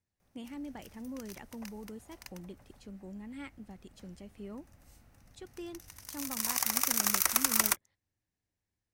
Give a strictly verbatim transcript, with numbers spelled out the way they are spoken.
Ngày hai mươi bảy tháng mười đã công bố đối sách ổn định thị trường vốn ngắn hạn và thị trường trái phiếu. Trước tiên, trong vòng ba tháng từ ngày một tháng mười một,